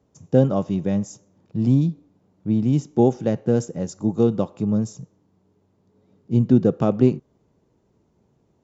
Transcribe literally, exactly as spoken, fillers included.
turn of events Lee released both letters as Google documents into the public